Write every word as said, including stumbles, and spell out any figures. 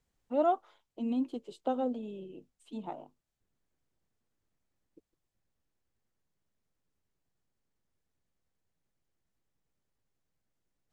القاهرة ان انت تشتغلي فيها يعني.